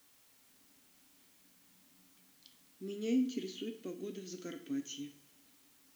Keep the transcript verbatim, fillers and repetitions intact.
меня интересует погода в закарпатье